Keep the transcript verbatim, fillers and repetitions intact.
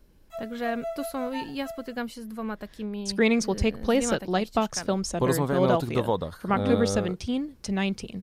Także tu są, ja spotykam się z dwoma takimi. Screenings will take place at Lightbox Film Center in Philadelphia from October seventeenth to nineteenth.